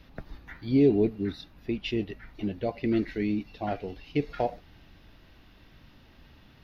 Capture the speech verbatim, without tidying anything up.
Yearwood was featured in a documentary titled Hip Hop?